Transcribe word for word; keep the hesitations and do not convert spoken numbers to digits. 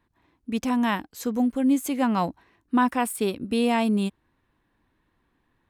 बिथाङा सुबुंफोरनि सिगाङाव माखासे बेआइनि